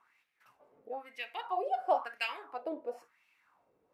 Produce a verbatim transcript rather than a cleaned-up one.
Я увидела, папа уехал, тогда он потом пос...